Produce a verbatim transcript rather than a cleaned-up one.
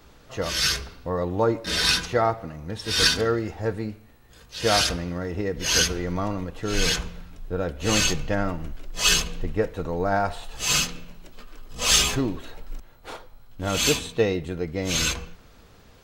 chop or a light sharpening. This is a very heavy sharpening right here because of the amount of material that I've jointed down to get to the last tooth. Now at this stage of the game,